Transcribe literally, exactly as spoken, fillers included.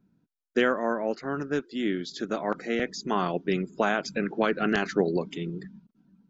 There are alternative views to the archaic smile being flat and quite unnatural looking.